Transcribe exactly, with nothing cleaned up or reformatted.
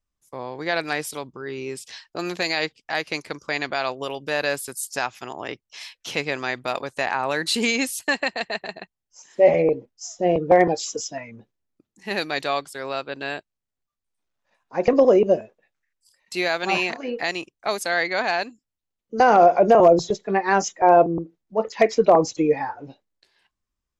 Oh, we got a nice little breeze. The only thing I I can complain about a little bit is it's definitely kicking my butt with the allergies. Same, same, very much the same. My dogs are loving it. I can believe it. Do you have Uh, any Hallie, any Oh, sorry, go ahead. no, uh, no, I was just going to ask, um, what types of dogs do you have?